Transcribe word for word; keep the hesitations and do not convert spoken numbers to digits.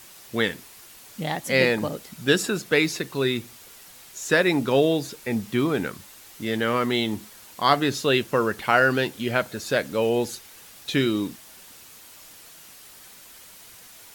win. Yeah, it's a and good quote. This is basically setting goals and doing them. You know, I mean, obviously for retirement, you have to set goals to